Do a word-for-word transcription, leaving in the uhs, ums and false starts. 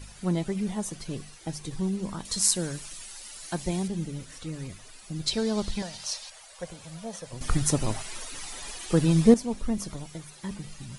Whenever you hesitate as to whom you ought to serve, abandon the exterior, the material appearance, for the invisible principle. For the invisible principle is everything.